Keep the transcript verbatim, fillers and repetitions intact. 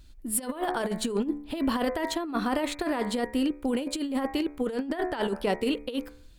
जवळ अर्जुन हे भारताच्या महाराष्ट्र राज्यातील पुणे जिल्ह्यातील पुरंदर तालुक्यातील एक